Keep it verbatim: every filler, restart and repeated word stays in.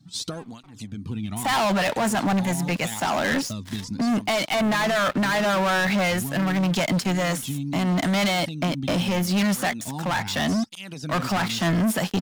start one if you've been putting it on. Sell, but it wasn't one of his biggest sellers. Of business. Mm, and, and neither neither were his, and we're going to get into this in a minute, his unisex collection, or collections that he